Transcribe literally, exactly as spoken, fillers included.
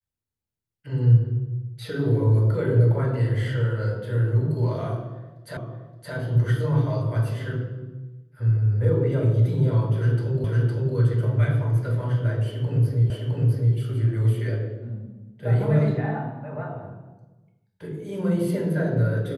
嗯，其实我我个人的观点是，就是如果家庭不是这么好的话，其实嗯没有必要一定要就是通过就是通过这种卖房子的方式来提供子女提供子女出去留学。嗯，对，但是他因为没有钱呀，没有办法呀。对，因为现在的这